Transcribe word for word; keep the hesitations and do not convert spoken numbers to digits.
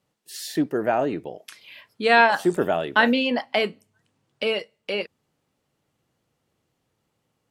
super valuable. Yeah. Super valuable. I mean, it, it, it,